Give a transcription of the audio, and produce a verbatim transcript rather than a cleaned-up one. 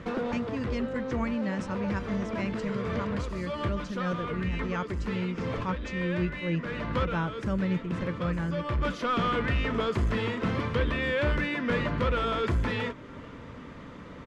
Thank you again for joining us. On behalf of Hispanic Chamber of Commerce, we are thrilled to know that we have the opportunity to talk to you weekly about so many things that are going on in the community.